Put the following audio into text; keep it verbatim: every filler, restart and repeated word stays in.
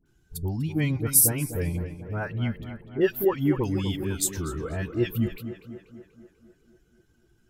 believing the same thing, that you, if what you believe is true, and if you